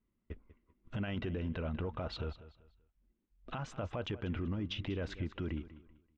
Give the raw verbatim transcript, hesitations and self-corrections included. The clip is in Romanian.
înainte de a intra într-o casă. Asta face pentru noi citirea Scripturii.